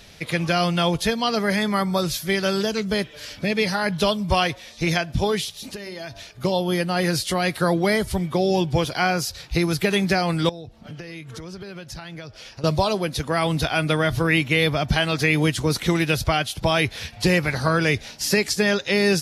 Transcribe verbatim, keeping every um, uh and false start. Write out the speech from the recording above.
Taken down now. Tim Oliver Hamer must feel a little bit maybe hard done by. He had pushed the uh, Galway United striker away from goal, but as he was getting down low, they, there was a bit of a tangle. The ball went to ground and the referee gave a penalty, which was coolly dispatched by David Hurley. six nil is